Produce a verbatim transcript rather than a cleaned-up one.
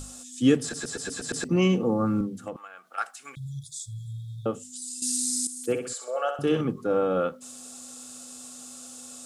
Sydney und habe mein Praktikum auf sechs Monate mit der